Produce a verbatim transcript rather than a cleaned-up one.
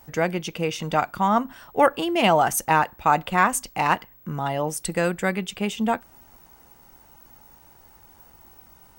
drug education dot com or email us at podcast at miles to go drug education dot com.